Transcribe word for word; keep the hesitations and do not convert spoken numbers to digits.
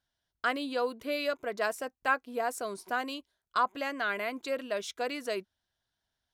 आनी यौधेय प्रजासत्ताक ह्या संस्थांनी आपल्या नाण्यांचेर लश्करी जैत